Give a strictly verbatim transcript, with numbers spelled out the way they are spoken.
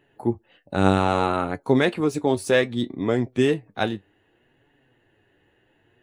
Co ah, como é que você consegue manter ali